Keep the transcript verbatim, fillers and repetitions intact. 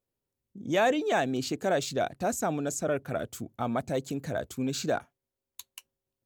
Yarinya mai shekara shida ta samu nasarar karatu a matakin karatu na shida.